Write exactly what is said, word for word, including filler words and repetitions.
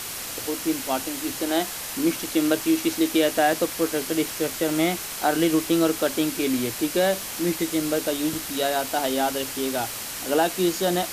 बहुत ही important question है। Mixed chamber की यूज किस लिए किया जाता है, तो प्रोटेक्टेड स्ट्रक्चर में अर्ली रूटिंग और कटिंग के लिए, ठीक है, मिक्स्ड चेम्बर का यूज किया जाता है, याद रखिएगा। अगला क्वेश्चन है